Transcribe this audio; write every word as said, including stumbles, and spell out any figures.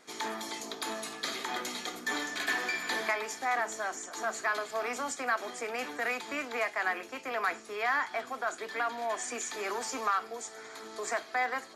Καλησπέρα σας. Σας καλωσορίζω στην απόψινή τρίτη διακαναλική τηλεμαχία, έχοντας δίπλα μου ως ισχυρούς συμμάχους τους εκπαίδευτους